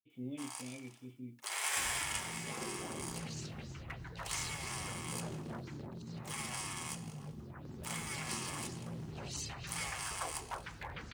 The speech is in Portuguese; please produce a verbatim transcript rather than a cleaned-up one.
ruim, sabe? Tipo assim.